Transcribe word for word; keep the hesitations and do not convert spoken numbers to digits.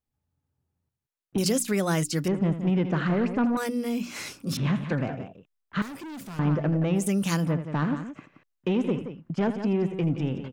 You just realized your business needed to hire someone yesterday. How can you find amazing candidates fast? Easy. Just use Indeed.